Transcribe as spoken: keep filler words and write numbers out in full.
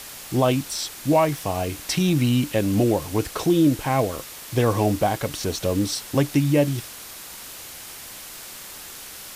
lights, Wi-Fi, T V, and more with clean power. Their home backup systems, like the Yeti